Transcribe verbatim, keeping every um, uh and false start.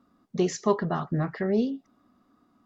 They spoke about Mercury.